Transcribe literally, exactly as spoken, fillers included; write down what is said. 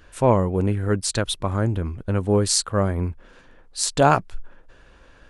far when he heard steps behind him and a voice crying, "Stop!"